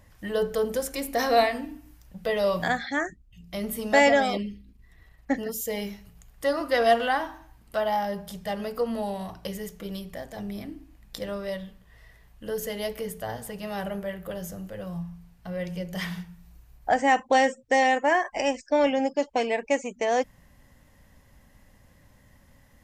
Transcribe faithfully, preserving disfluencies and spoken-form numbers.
lo tontos que estaban, pero Ajá, encima pero también, no sé, tengo que verla para quitarme como esa espinita también. Quiero ver lo seria que está. Sé que me va a romper el corazón, pero a ver qué tal. o sea, pues de verdad es como el único spoiler que sí te doy.